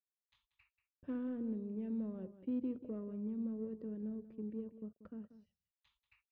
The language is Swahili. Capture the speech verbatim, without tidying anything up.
Paa ni mnyama wa pili kwa wanyama wote wanaokimbia kwa kasi.